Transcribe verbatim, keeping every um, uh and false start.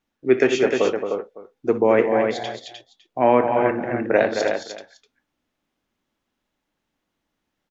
With a shepherd, the boy asked, awed and embarrassed.